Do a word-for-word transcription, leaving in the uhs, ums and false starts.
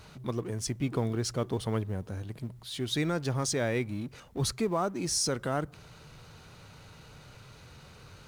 मतलब एनसीपी कांग्रेस का तो समझ में आता है, लेकिन शिवसेना जहां से आएगी उसके बाद इस सरकार